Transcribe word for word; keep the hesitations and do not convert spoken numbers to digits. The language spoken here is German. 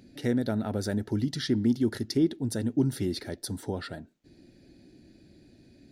käme dann aber seine politische Mediokrität und seine Unfähigkeit zum Vorschein.